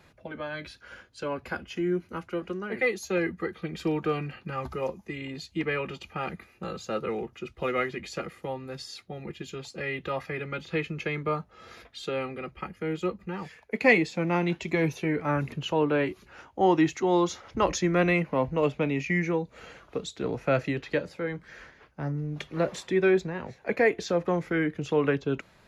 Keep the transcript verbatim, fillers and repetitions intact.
poly bags, so I'll catch you after I've done those. Okay, so Bricklink's all done. Now I've got these eBay orders to pack. As I said, they're all just poly bags except from this one, which is just a Darth Vader meditation chamber. So I'm going to pack those up now. Okay, so now I need to go through and consolidate all these drawers. Not too many, well, not as many as usual, but still a fair few to get through. And let's do those now. Okay, so I've gone through, consolidated